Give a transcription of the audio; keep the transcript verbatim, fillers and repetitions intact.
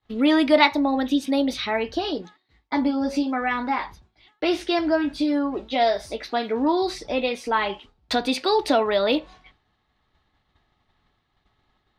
really good at the moment. His name is Harry Kane, and build a team around that. Basically, I'm going to just explain the rules. It is like Totti's Goal Tour, really.